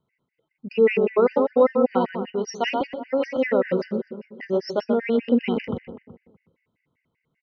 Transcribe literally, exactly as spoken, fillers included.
During World War One, the site was chosen as a submarine command.